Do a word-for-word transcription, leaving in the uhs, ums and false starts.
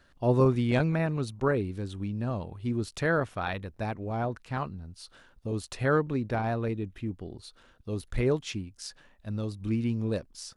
Although the young man was brave, as we know, he was terrified at that wild countenance, those terribly dilated pupils, those pale cheeks, and those bleeding lips.